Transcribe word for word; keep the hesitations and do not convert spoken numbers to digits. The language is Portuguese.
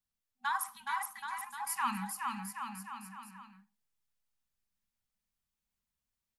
Nossa, que nossa, que funciona, funciona, funciona, funciona.